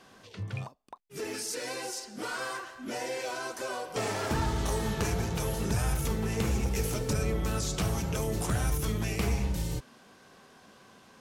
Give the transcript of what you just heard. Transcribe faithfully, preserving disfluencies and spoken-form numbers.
This is my mea culpa. Oh baby, don't laugh at me. If I tell you my story, don't cry for me.